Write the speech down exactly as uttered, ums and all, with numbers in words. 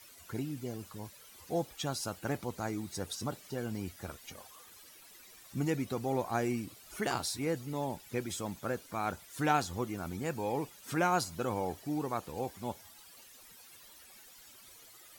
krídelko, občas sa trepotajúce v smrteľných krčoch. Mne by to bolo aj fľas jedno, keby som pred pár fľas hodinami nebol, fľas drhol kúrva to okno